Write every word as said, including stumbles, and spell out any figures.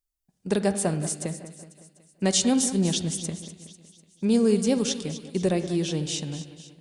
Драгоценности. Начнем с внешности. Милые девушки и дорогие женщины.